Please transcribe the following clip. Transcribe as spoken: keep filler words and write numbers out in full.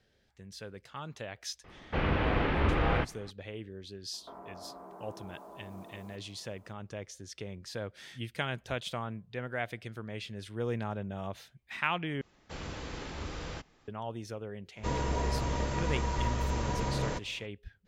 And so the context that drives those behaviors is is ultimate. And and as you said, context is king. So you've kind of touched on demographic information is really not enough. How do and all these other intangibles, how do they influence and start to shape